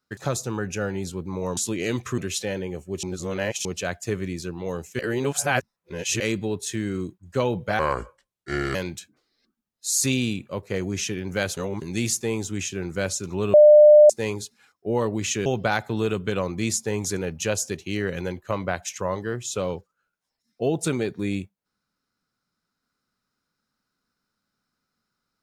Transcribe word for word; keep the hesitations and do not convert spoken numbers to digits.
customer journeys with more improved understanding of which is on action, which activities are more inferior. You know, that you're able to go back and see, okay, we should invest in these things, we should invest in little things, or we should pull back a little bit on these things and adjust it here and then come back stronger. So ultimately,